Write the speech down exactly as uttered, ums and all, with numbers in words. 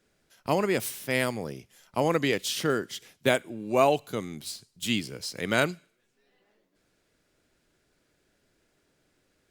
I want to be a family. I want to be a church that welcomes Jesus. Amen?